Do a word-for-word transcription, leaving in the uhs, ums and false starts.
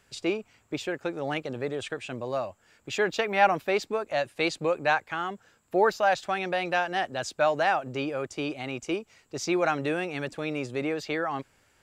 H D, be sure to click the link in the video description below. Be sure to check me out on Facebook at facebook.com forward slash twang and bang dot net. That's spelled out D O T N E T to see what I'm doing in between these videos here on